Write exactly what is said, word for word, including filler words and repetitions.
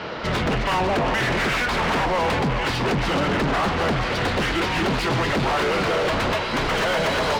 future, bring a brighter day.